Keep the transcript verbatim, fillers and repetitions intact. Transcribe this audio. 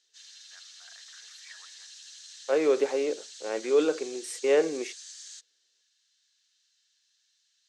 لما أتخف شوية. أيوه دي حقيقة، يعني بيقول لك إن النسيان مش